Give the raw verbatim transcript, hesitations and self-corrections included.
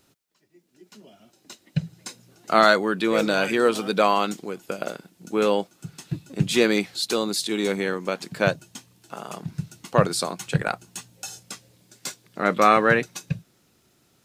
All right, we're doing uh, Heroes of the Dawn with uh, Will and Jimmy still in the studio here. We're about to cut um, part of the song. Check it out. All right, Bob, ready?